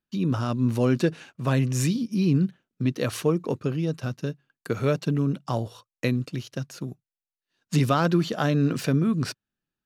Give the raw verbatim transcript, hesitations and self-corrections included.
Team haben wollte, weil sie ihn mit Erfolg operiert hatte, gehörte nun auch endlich dazu. Sie war durch einen Vermögens